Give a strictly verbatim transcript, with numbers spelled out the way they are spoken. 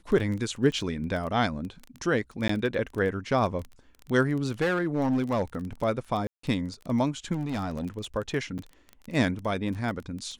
Quitting this richly endowed island, Drake landed at Greater Java, where he was very warmly welcomed by the five kings amongst whom the island was partitioned, and by the inhabitants.